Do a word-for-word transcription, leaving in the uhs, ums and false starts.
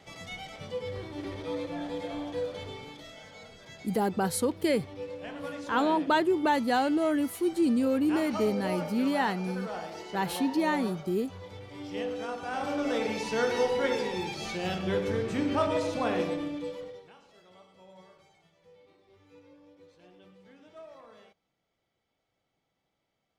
Ìdàgbàsókè. Àwọn gbajúgbajà olórin fújì ní orílẹ̀-èdè Nàìjíríà ni Rashidi Ayinde,